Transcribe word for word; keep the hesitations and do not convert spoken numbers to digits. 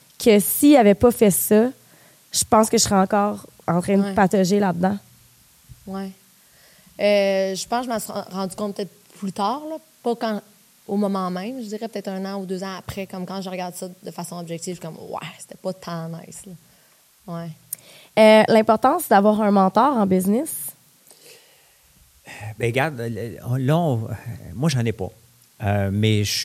que s'il n'avait pas fait ça, je pense que je serais encore en train ouais. de patauger là-dedans. Oui. Euh, je pense que je m'en suis rendu compte peut-être plus tard, là. Pas quand, au moment même, je dirais peut-être un an ou deux ans après, comme quand je regarde ça de façon objective, je suis comme, ouais, c'était pas tant nice. Là. Ouais. Euh, l'importance d'avoir un mentor en business? Bien, regarde, là, on, moi, j'en ai pas. Euh, mais je